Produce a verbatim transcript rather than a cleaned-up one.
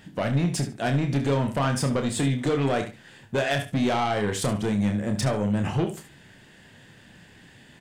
I need to I need to go and find somebody. So you go to like the F B I or something and, and tell them and hope